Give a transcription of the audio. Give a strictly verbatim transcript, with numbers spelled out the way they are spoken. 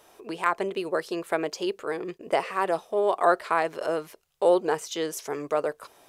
We happened to be working from a tape room that had a whole archive of old messages from Brother